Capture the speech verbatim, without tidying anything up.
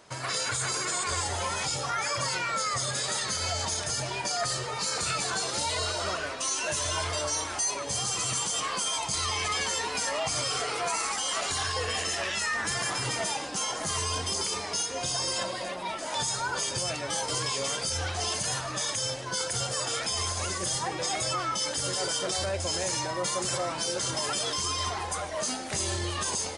Es la hora de comer y luego están trabajando.